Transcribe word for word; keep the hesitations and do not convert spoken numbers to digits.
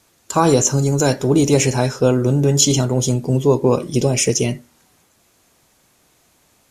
他也曾经在独立电视台和伦敦气象中心工作过一段时间。